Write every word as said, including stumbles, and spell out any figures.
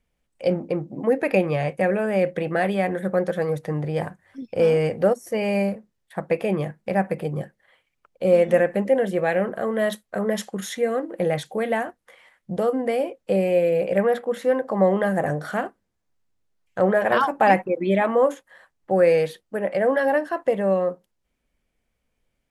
en- en- muy pequeña, ¿eh? Te hablo de primaria, no sé cuántos años tendría, Ujú, eh, doce, o sea, pequeña, era pequeña. Eh, de ujú. repente nos llevaron a una, ex- a una excursión en la escuela donde eh, era una excursión como a una granja, a una Ah, granja ok. para que viéramos, pues, bueno, era una granja, pero